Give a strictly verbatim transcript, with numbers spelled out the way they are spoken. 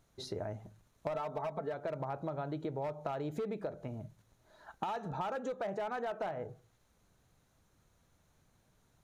से आए हैं और आप वहां पर जाकर महात्मा गांधी की बहुत तारीफें भी करते हैं। आज भारत जो पहचाना जाता है